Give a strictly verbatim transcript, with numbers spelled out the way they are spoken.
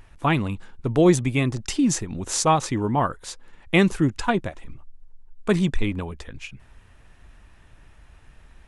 Finally, the boys began to tease him with saucy remarks and threw type at him, but he paid no attention.